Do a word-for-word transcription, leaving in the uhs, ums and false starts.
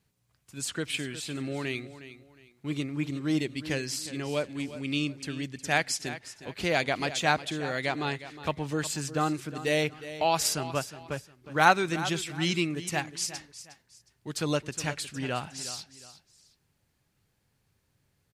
to the Scriptures in the morning. We can we can read it because, you know what, we, we need to read the text. And, okay, I got my chapter or I got my couple verses done for the day. Awesome. But, but rather than just reading the text, we're to let the text read us.